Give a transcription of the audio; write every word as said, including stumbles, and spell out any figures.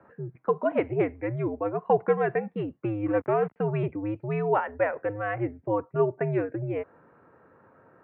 เขาก็เห็นเห็นกันอยู่มันก็คบกันมาตั้งกี่ปีแล้วก็สวีทวีทวิวหวานแหววกันมาเห็นโพสต์รูปตั้งเยอะตั้งแยะ